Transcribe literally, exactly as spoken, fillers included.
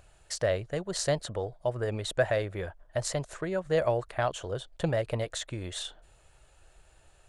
Next day they were sensible of their misbehaviour, and sent three of their old counsellors to make an excuse.